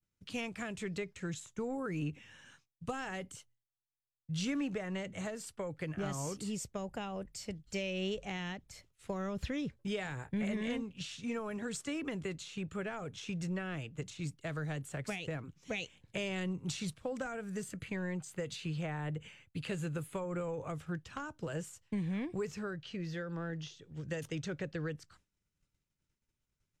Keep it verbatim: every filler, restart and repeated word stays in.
can't contradict her story. But Jimmy Bennett has spoken yes, out. He spoke out today at four oh three. Yeah. Mm-hmm. And, and she, you know, in her statement that she put out, she denied that she's ever had sex right, with him. Right. And she's pulled out of this appearance that she had because of the photo of her topless mm-hmm. with her accuser emerged that they took at the Ritz